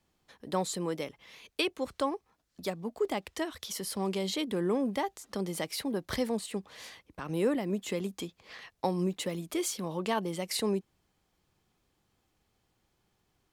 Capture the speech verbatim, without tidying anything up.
dans ce modèle. Et pourtant, il y a beaucoup d'acteurs qui se sont engagés de longue date dans des actions de prévention. Et parmi eux, la mutualité. En mutualité, si on regarde les actions mutuelles,